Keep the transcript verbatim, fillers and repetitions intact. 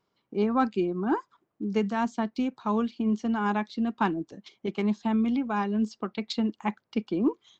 ඒ වගේම දෙදාස් අටේ පවුල් හිංසන ආරක්ෂණ පනත. ඒ කියන්නේ Family Violence Protection Act එකකින්